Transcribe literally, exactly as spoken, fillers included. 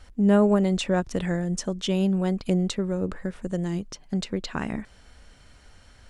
No one interrupted her until Jane went in to robe her for the night and to retire.